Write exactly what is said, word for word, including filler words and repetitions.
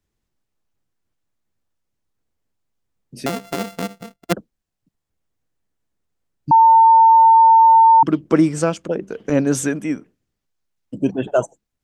Sim. Perigos à espreita. É nesse sentido. E tu tens de estar